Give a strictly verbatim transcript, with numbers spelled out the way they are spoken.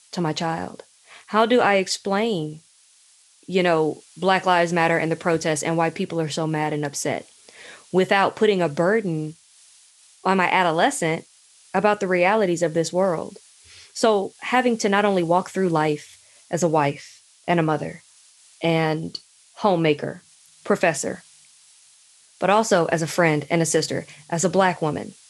to my child? How do I explain, you know, Black Lives Matter and the protests and why people are so mad and upset without putting a burden on my adolescent about the realities of this world? So having to not only walk through life as a wife and a mother and homemaker, professor, but also as a friend and a sister, as a Black woman,